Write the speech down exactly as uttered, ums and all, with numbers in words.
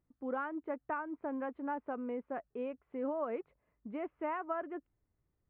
पुरान चट्टान संरचना सब मे सँ एक सेहो अछि जे सए वर्ग